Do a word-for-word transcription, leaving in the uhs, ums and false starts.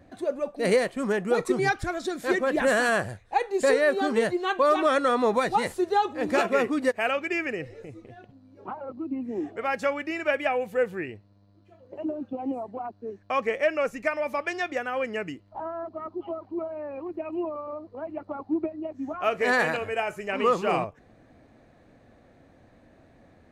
to aduro ku eh tu me duro ku me atara so fie dia edi so me di na o mo na mo bo se hello good evening hello good evening be ba cho we din ba bi a wo free free eno ntu ani obo ase okay eno sika no fa benya bia na wo nya bi ah kwa ku ku e wo jamu o wo ja kwa ku benya bi wa okay eno me da se nya mi sha